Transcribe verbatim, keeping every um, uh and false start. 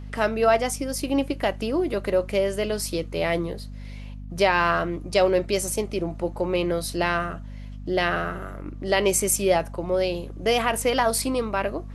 cambio haya sido significativo, yo creo que desde los siete años ya, ya uno empieza a sentir un poco menos la, la, la necesidad como de, de dejarse de lado. Sin embargo,